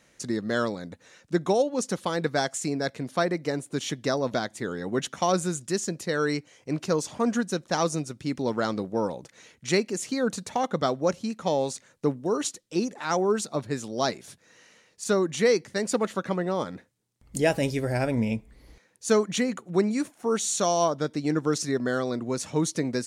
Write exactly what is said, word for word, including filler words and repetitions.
University of Maryland. The goal was to find a vaccine that can fight against the Shigella bacteria, which causes dysentery and kills hundreds of thousands of people around the world. Jake is here to talk about what he calls the worst eight hours of his life. So, Jake, thanks so much for coming on. Yeah, thank you for having me. So, Jake, when you first saw that the University of Maryland was hosting this